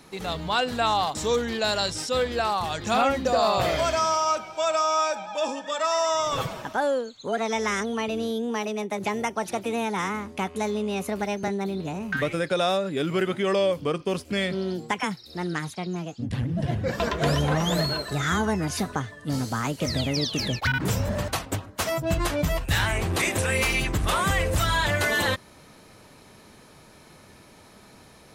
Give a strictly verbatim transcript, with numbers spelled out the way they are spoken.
मल्ला सुಳ್ಳर सुಳ್ಳ ಠಂಡ ಪರಾಗ್ ಪರಾಗ್ ಬಹು ಪರಾಗ್ ಅಪ್ಪ ಊರಲ್ಲೆಲ್ಲ ಹಂಗ್ ಮಾಡಿನಿ ಹಿಂಗ್ ಮಾಡಿನಿ ಅಂತ ಜಂದಾಗ ಕೊಚ್ಕತ್ತಿದೆಯಲ್ಲ ಕತ್ಲಲ್ಲಿ ನಿನ್ನ ಹೆಸರು ಬರೆಯಕ್ ಬಂದ ನಿನ್ಗೆ ಬರ್ತದೆ ಕಲ ಎಲ್ಲಿ ಬರಿಬೇಕು ಹೇಳೋ ಬರ್ ತೋರಿಸ್ತೀನಿ ತಕ ನನ್ ಮಾಸ್ ಕಾರ್ಡ್ ಮ್ಯಾಗೆ ಯಾವ ನರ್ಸಪ್ಪ ಇವನ ಬಾಯಿಗೆ ಬೆರಳಿಟ್ಟಿದ್ದೆ